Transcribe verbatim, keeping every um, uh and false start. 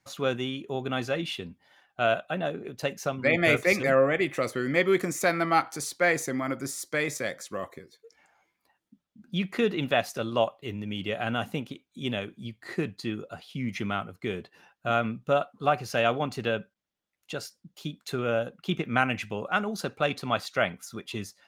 trustworthy organization. Uh, I know it would take some. They may think they're already trustworthy. Maybe we can send them up to space in one of the SpaceX rockets. You could invest a lot in the media, and I think, you know, you could do a huge amount of good. Um, but like I say, I wanted to just keep to a keep it manageable and also play to my strengths, which is